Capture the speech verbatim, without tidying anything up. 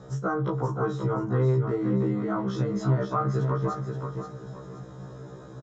tanto por cuestión de, de, de ausencia de partes, porque